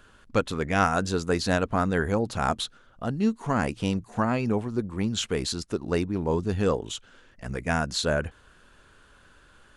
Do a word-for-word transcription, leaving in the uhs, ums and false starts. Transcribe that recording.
But to the gods, as they sat upon their hilltops, a new cry came crying over the green spaces that lay below the hills, and the gods said,